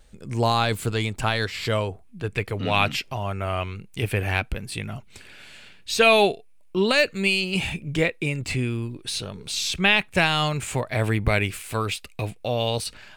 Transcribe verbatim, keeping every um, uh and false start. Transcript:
live for the entire show that they can mm-hmm. watch on um, if it happens, you know. So let me get into some SmackDown for everybody first of all.